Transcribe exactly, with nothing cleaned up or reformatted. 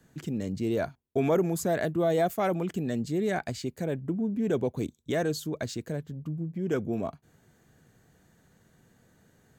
mulkin Najeriya. Umaru Musa Yar'adua ya fara mulkin Najeriya a shekarar dubu biyu da bakwai, ya rasu a shekarar dubu biyu da goma.